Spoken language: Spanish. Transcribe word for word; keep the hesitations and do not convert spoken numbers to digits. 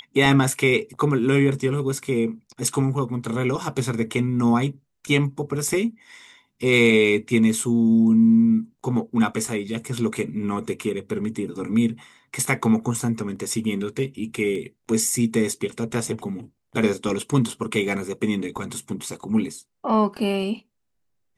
Y además que como lo divertido del juego es que es como un juego contra reloj, a pesar de que no hay tiempo per se, eh, tienes un, como una pesadilla que es lo que no te quiere permitir dormir, que está como constantemente siguiéndote y que pues si te despierta te hace como perder todos los puntos porque hay ganas dependiendo de cuántos puntos acumules. Ok.